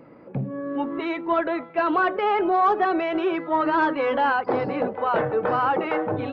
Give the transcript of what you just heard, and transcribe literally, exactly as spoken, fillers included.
முக்தி கொடுக்க மாட்டேன் மோதமே நீ போகாதேடா எதிர்பார்த்து பாடு